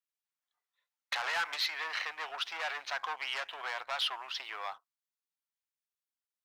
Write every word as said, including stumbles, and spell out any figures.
Kalean bizi den jende guztiarentzako bilatu behar da soluzioa.